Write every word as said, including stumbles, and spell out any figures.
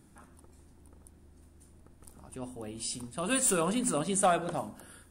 好，就回心。所以水溶性、脂溶性稍微不同。